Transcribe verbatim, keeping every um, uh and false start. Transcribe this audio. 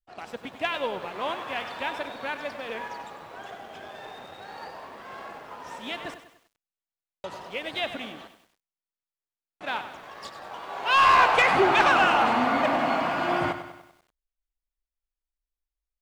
Pase picado, balón que alcanza a recuperar Lesbere. Siete. Viene Jeffrey. ¡Ah, qué jugada!